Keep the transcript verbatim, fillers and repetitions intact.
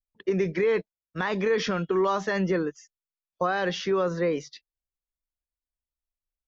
in the Great Migration to Los Angeles, where she was raised.